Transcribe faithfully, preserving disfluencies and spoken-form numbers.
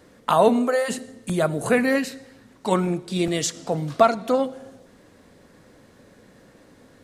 a hombres y a mujeres con quienes comparto